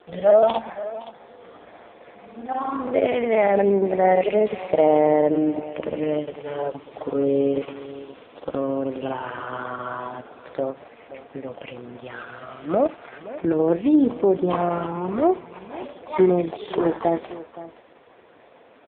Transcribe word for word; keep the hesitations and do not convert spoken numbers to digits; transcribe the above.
No, non deve andare sempre da questo lato. Lo prendiamo, lo riponiamo nel suo castello.